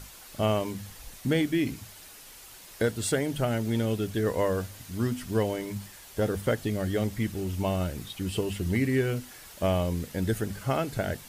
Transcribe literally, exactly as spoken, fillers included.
Um, maybe. At the same time, we know that there are roots growing that are affecting our young people's minds through social media um, and different contact